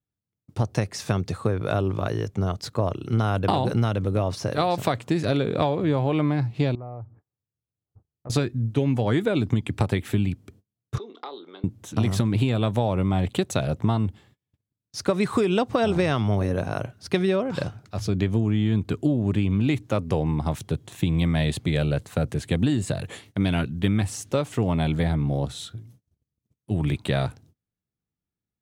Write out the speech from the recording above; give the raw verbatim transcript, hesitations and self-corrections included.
Patex femtiosju elva i ett nötskal när det, ja. när det begav sig. Ja, liksom. faktiskt. Eller, ja, jag håller med hela... Alltså, de var ju väldigt mycket Patek Philippe. Allmänt. Uh-huh. Liksom hela varumärket så här, att man... Ska vi skylla på L V M H i det här? Ska vi göra det? Alltså det vore ju inte orimligt att de haft ett finger med i spelet för att det ska bli så här. Jag menar, det mesta från L V M Hs olika